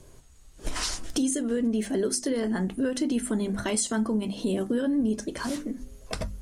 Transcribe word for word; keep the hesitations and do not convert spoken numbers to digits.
Diese würden die Verluste der Landwirte, die von den Preisschwankungen herrühren, niedrig halten.